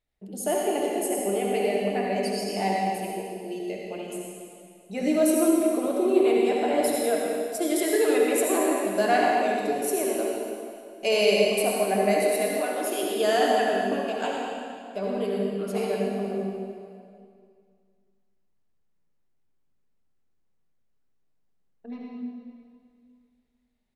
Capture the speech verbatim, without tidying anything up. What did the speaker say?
No sabes que la gente se pone a pelear por las redes sociales, así por Twitter, por Instagram. Yo digo así como que, ¿cómo tenía energía para eso yo? O sea, yo siento que me empiezan a refutar algo que yo estoy diciendo, eh, o sea, por las redes sociales o algo así, y ya de repente como que, ay, qué aburrido, no sé qué responder.